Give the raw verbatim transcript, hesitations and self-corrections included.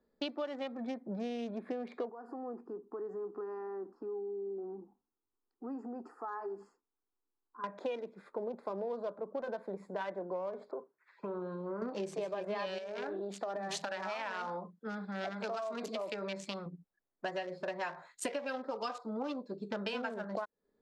E, por exemplo, de, de, de filmes que eu gosto muito, que, por exemplo, é que o Will Smith faz. Aquele que ficou muito famoso, A Procura da Felicidade, eu gosto. Sim. Esse é baseado é em história, história real. real. Uhum. Eu gosto muito de filme, assim, baseado em história real. Você quer ver um que eu gosto muito, que também é baseado hum, em